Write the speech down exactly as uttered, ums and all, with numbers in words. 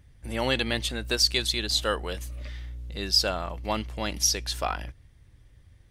And the only dimension that this gives you to start with is uh, one point six five.